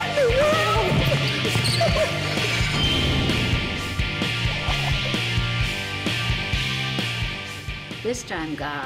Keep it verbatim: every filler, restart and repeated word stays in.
This time, guys.